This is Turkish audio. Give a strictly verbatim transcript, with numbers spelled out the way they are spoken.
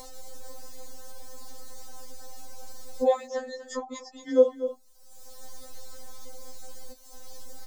Bu interneti çok etkiliyor.